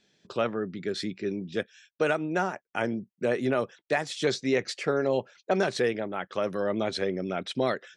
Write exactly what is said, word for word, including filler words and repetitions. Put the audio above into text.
clever because he can, but I'm not. I'm, uh, you know, that's just the external. I'm not saying I'm not clever. I'm not saying I'm not smart.